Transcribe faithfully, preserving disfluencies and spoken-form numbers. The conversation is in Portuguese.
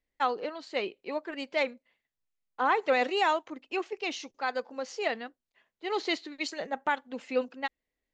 Real, eu não sei, eu acreditei. Ah, então é real, porque eu fiquei chocada com uma cena. Eu não sei se tu viste na parte do filme que na